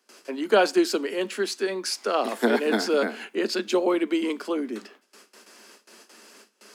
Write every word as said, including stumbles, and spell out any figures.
And you guys do some interesting stuff, and it's a, it's a joy to be included.